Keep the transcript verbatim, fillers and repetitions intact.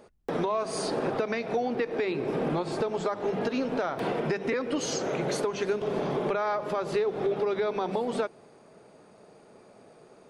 Nós também com o DEPEN, nós estamos lá com trinta detentos que estão chegando para fazer o programa Mãos Amigas.